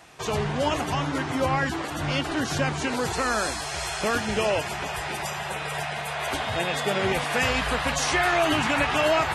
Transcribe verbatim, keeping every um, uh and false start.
So one hundred yard interception return. Third and goal. And it's going to be a fade for Fitzgerald, who's going to go up.